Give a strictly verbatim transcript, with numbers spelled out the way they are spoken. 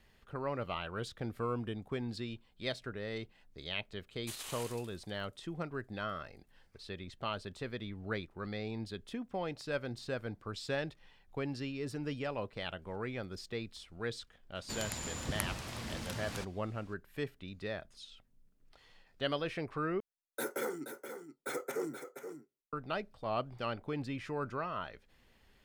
Coronavirus confirmed in Quincy yesterday. The active case total is now two hundred nine. The city's positivity rate remains at two point seven seven percent. Quincy is in the yellow category on the state's risk assessment map, and there have been one hundred fifty deaths. Demolition crews nightclub on Quincy Shore Drive.